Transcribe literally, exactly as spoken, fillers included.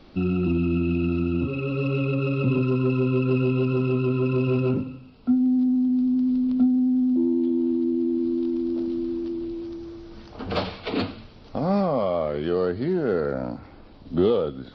Ah, you're here. Good.